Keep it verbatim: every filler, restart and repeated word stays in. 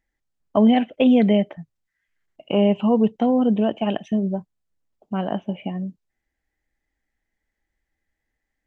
او يعرف اي داتا. آه، فهو بيتطور دلوقتي على الاساس ده، مع الاسف يعني.